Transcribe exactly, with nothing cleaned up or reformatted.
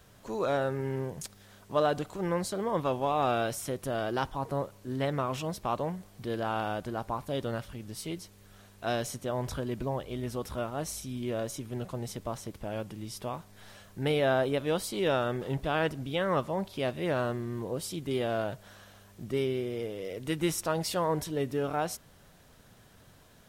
Du coup, euh, voilà, du coup, non seulement on va voir euh, cette, euh, l'émergence pardon, de, la, de l'apartheid en Afrique du Sud, euh, c'était entre les Blancs et les autres races, si, euh, si vous ne connaissez pas cette période de l'histoire. Mais euh, il y avait aussi euh, une période bien avant qui avait euh, aussi des, euh, des, des distinctions entre les deux races.